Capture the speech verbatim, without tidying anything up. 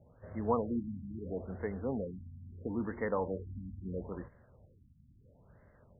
You want to leave these variables and things in there to lubricate all this and make everything.